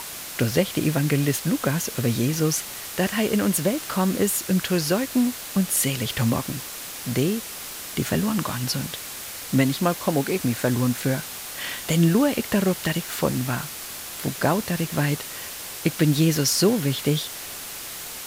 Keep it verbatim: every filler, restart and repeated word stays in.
Da sagt der Evangelist Lukas über Jesus, dass er in uns Welt kommen ist, um zu säugen und selig zu machen. Die, die verloren gegangen sind. Manchmal komm auch ich mich verloren für. Denn lur ich darauf, dass ich gefunden war. Wo gaut, dass ich weit, ich bin Jesus so wichtig,